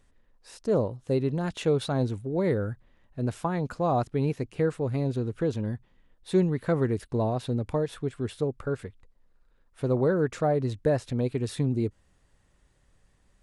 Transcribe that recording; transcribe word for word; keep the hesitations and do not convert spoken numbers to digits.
Still, they did not show signs of wear, and the fine cloth beneath the careful hands of the prisoner soon recovered its gloss and the parts which were still perfect, for the wearer tried his best to make it assume the